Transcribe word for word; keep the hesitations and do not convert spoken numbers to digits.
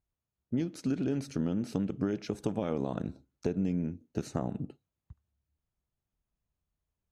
Mutes little instruments on the bridge of the wireline, deadening the sound.